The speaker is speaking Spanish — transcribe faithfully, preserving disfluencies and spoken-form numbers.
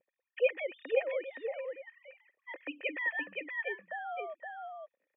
¿Qué energía voy a hacer? Así que nada, que nada, eso.